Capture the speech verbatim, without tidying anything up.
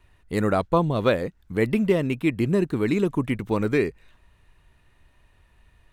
என்னோட அப்பா அம்மாவ வெட்டிங் டே அன்னிக்கு டின்னருக்கு வெளியில கூட்டிட்டு போனது